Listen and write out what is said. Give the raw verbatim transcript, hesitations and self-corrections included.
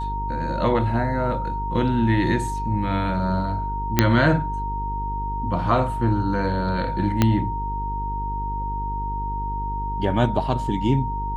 آه، أول حاجة قول لي اسم آه، جماد بحرف ال- آه، الجيم. جماد بحرف الجيم.